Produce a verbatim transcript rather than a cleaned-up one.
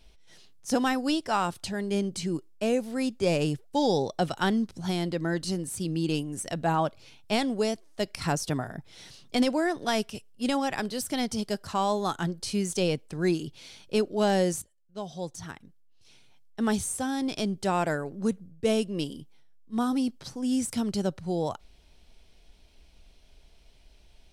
So my week off turned into every day full of unplanned emergency meetings about and with the customer. And they weren't like, you know what, I'm just going to take a call on Tuesday at three. It was the whole time. And my son and daughter would beg me, Mommy, please come to the pool.